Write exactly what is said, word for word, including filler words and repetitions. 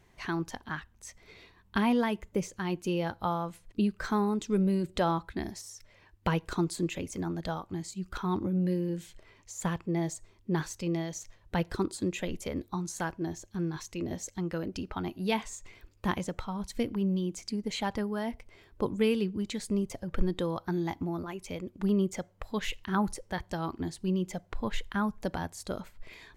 counteract. I like this idea of you can't remove darkness by concentrating on the darkness. You can't remove sadness, nastiness by concentrating on sadness and nastiness and going deep on it. Yes, that is a part of it. We need to do the shadow work, but really we just need to open the door and let more light in. We need to push out that darkness. We need to push out the bad stuff